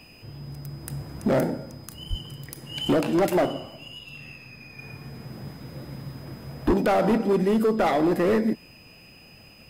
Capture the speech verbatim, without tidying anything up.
Đấy. Nó ngắt mạch. Chúng ta biết nguyên lý cấu tạo như thế